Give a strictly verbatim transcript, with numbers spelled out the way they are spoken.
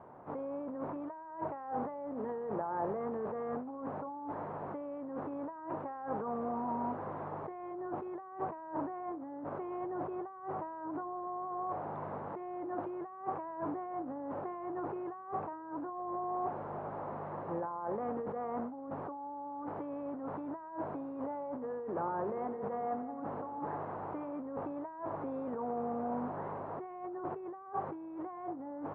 C'est nous qui la cardenne, la laine des moutons, c'est nous qui la cardons. C'est nous qui la cardenne, c'est nous qui la cardons. C'est nous qui la cardenne, c'est nous qui la cardons. La laine des moutons, c'est nous qui la filène, la laine des moutons, c'est nous qui la filons. C'est nous qui la filène,